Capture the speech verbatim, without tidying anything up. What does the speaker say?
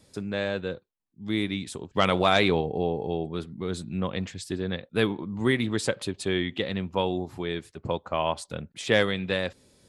in there that really sort of ran away or, or or was was not interested in it. They were really receptive to getting involved with the podcast and sharing their